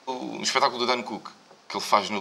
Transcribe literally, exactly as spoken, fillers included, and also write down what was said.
No espetáculo do Dan Cook, que ele faz no